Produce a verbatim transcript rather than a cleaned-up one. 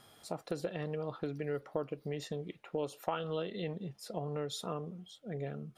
After the animal has been reported missing, it was finally in its owner's arms again.